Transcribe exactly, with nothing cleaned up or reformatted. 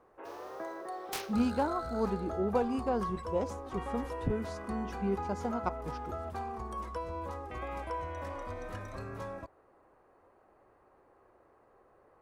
Liga wurde die Oberliga Südwest zur fünfthöchsten Spielklasse herabgestuft.